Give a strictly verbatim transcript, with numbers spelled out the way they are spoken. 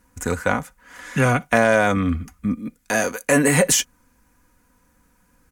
Telegraaf. Ja. Um, uh, en